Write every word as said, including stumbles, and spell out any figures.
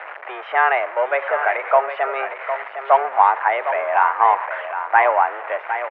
而且呢，无要搁甲你讲啥物中华台北啦吼，台湾的。